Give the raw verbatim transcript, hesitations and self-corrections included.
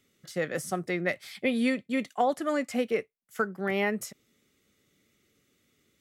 Is something that I mean, you you'd ultimately take it for granted